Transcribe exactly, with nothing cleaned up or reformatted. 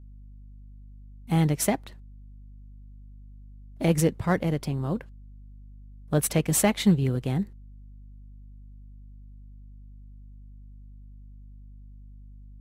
and accept. Exit part editing mode. Let's take a section view again.